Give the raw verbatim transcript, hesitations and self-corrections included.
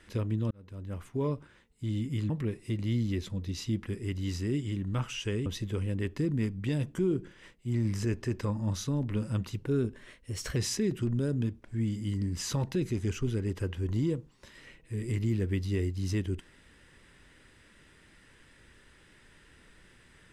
Terminant la dernière fois, il, il semble Élie et son disciple Élisée, ils marchaient comme si de rien n'était, mais bien que ils étaient en, ensemble un petit peu stressés tout de même, et puis ils sentaient que quelque chose allait advenir. Élie l'avait dit à Élisée de